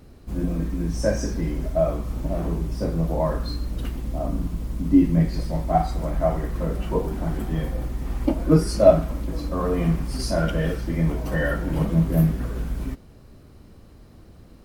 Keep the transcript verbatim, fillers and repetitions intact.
the necessity of uh, the seven noble arts um, indeed makes us more facile in how we approach what we're trying to do. Let's, uh, it's early and it's Saturday, let's begin with prayer and we'll jump in.